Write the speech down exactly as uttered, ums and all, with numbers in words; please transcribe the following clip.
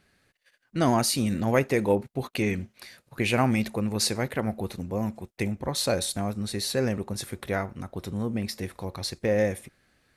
Não, assim, não vai ter golpe porque porque geralmente quando você vai criar uma conta no banco, tem um processo, né? Eu não sei se você lembra quando você foi criar na conta do Nubank, você teve que colocar o C P F,